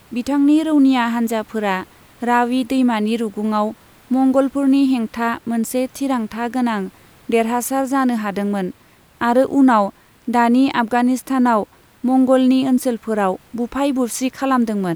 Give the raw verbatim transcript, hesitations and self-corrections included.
बिथांनि रौनिया हानजाफोरा रावी दैमानि रुगुङाव मंगलफोरनि हेंथा मोनसे थिरांथा गोनां देरहासार जानो हादोंमोन आरो उनाव दानि आफगानिस्तानाव मंगलनि ओनसोलफोराव बुफाय बुसि खालामदोंमोन।